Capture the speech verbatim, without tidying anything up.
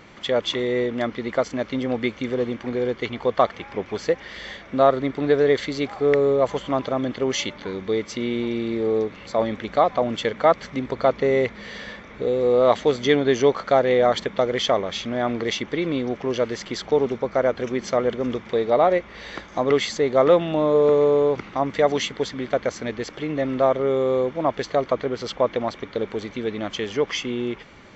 ceea ce ne-a împiedicat să ne atingem obiectivele din punct de vedere tehnico-tactic propuse, dar din punct de vedere fizic a fost un antrenament reușit. Băieții s-au implicat, au încercat, din păcate a fost genul de joc care a așteptat greșeala și noi am greșit primii, U Cluj a deschis scorul, după care a trebuit să alergăm după egalare, am reușit să egalăm, am fi avut și posibilitatea să ne desprindem, dar una peste alta trebuie să scoatem aspectele pozitive din acest joc și